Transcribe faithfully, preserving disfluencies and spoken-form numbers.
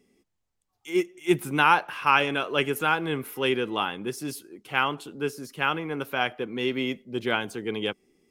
it it's not high enough. Like, it's not an inflated line. This is count. This is counting in the fact that maybe the Giants are going to get